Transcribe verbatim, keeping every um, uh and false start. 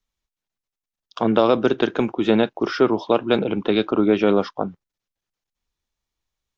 Андагы бер төркем күзәнәк күрше рухлар белән элемтәгә керүгә җайлашкан.